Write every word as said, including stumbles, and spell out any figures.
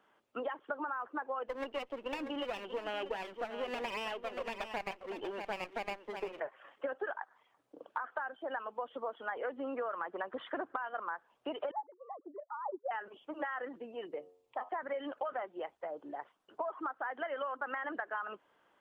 Yastığımın altına koyduğumu getirginen bilirəm yemeğe gelmişim. Yemeğe aydım ben de sebepsiz insanım, sebepsiz değilim. Götür aktarış eleme boşu boşuna özün yorma yine kışkırıp bağırma. Bir ele ay gelmişti, nəril deyirdi. Səbrelin o vəziyyətdəydiler. Qorxmasaydılar elə orada mənim də qanım